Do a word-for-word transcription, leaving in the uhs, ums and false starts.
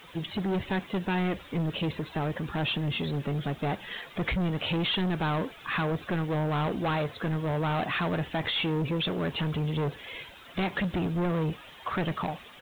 to be affected by it in the case of salary compression issues and things like that. The communication about how it's going to roll out, why it's going to roll out, how it affects you, here's what we're attempting to do, that could be really critical.